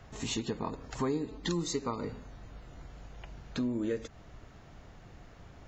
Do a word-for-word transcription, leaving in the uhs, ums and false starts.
fichier qui apparaît. Vous voyez, tout c'est pareil. Tout, il y a tout.